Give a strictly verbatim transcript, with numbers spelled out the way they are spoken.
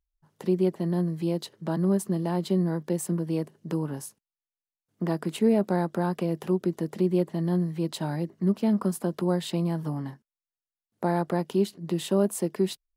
tridhjetë e nëntë vjeç, banues në lagjin nër pesëmbëdhjetë Durrës. Nga këqyrja paraprake e trupit të tridhjetë e nëntë vjeçarit nuk janë konstatuar shenja dhune. Paraprakisht dyshohet se ky